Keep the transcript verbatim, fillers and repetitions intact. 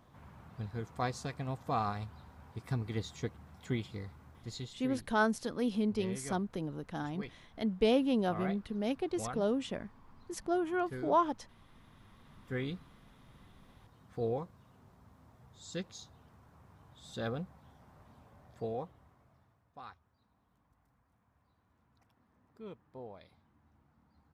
When her five second oh five, you come get this trick treat here. This is she treat. was constantly hinting something of the kind and begging of All him right. to make a disclosure. One, disclosure of two, what? Three, four, six, seven, four, five. Good boy.